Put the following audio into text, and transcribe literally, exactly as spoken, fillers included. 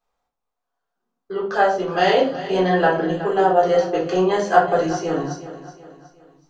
Lucas y Mail tienen en la película varias pequeñas apariciones.